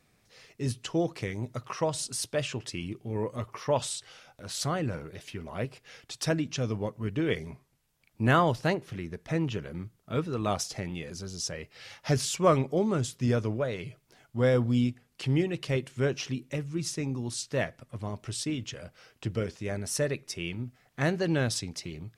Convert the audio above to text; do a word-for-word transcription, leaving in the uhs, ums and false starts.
is talking across specialty or across a silo, if you like, to tell each other what we're doing. Now, thankfully, the pendulum, over the last ten years, as I say, has swung almost the other way, where we communicate virtually every single step of our procedure to both the anaesthetic team and the nursing team